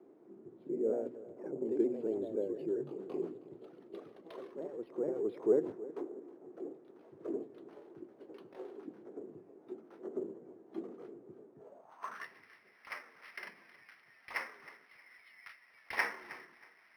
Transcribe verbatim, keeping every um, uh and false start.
We uh, have any big things back here. That was quick. That was quick.